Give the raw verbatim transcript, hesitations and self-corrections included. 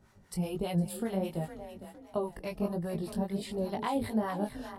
het heden en het verleden. Ook erkennen we de traditionele eigenaren